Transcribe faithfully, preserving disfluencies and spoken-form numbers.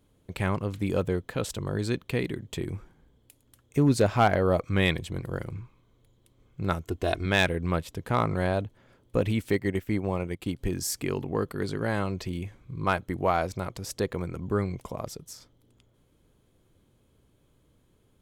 account of the other customers it catered to. It was a higher-up management room. Not that that mattered much to Conrad, but he figured if he wanted to keep his skilled workers around, he might be wise not to stick them in the broom closets.